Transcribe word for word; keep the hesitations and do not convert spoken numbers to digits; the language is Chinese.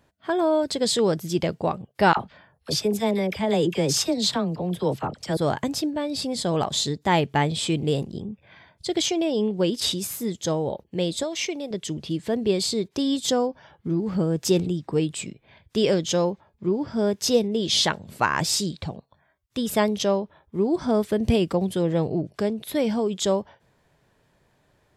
Hello， 这个是我自己的广告。我现在呢开了一个线上工作坊，叫做安亲班新手老师代班训练营。这个训练营为期四周哦，每周训练的主题分别是：第一周如何建立规矩，第二周如何建立赏罚系统，第三周如何分配工作任务，跟最后一周